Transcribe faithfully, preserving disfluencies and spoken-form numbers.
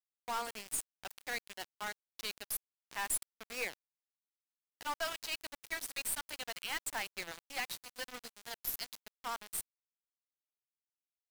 qualities of character that mark Jacob's past career. And although Jacob appears to be something of an anti-hero, he actually literally lives into the promise